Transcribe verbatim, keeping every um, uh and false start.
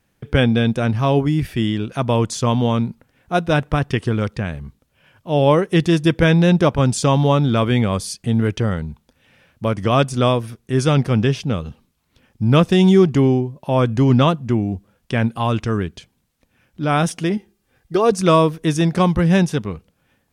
dependent on how we feel about someone at that particular time, or it is dependent upon someone loving us in return. But God's love is unconditional. Nothing you do or do not do can alter it. Lastly, God's love is incomprehensible.